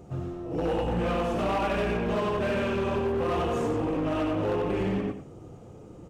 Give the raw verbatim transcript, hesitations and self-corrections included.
Ohjausta et toteuta suunnan kotiin.